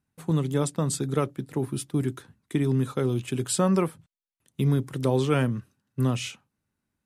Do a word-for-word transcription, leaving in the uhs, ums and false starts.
Фон радиостанции «Град Петров» историк Кирилл Михайлович Александров, и мы продолжаем наш